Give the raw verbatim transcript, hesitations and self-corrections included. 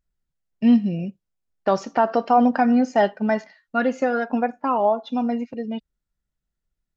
Uhum. Então você tá total no caminho certo, mas Maurício, a conversa tá ótima, mas infelizmente